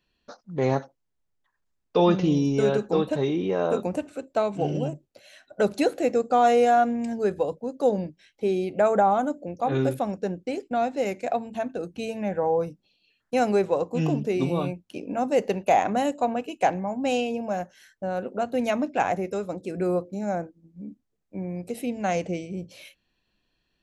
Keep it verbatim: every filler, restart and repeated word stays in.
đẹp. Ừ, Tôi thì tôi tôi ờ, cũng tôi thích thấy tôi ờ, cũng thích Victor Vũ ấy. ừm, Đợt trước thì tôi coi um, Người vợ cuối cùng, thì đâu đó nó cũng có một cái ừ, phần tình tiết nói về cái ông thám tử Kiên này rồi. Nhưng mà Người vợ cuối cùng ừm, đúng thì rồi. kiểu nói về tình cảm ấy, có mấy cái cảnh máu me, nhưng mà ờ, lúc đó tôi nhắm mắt lại thì tôi vẫn chịu được. Nhưng mà ừm, cái phim này thì